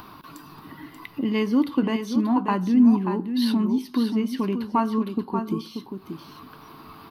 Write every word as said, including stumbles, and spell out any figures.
Les autres bâtiments à deux niveaux sont disposés sur les trois autres côtés.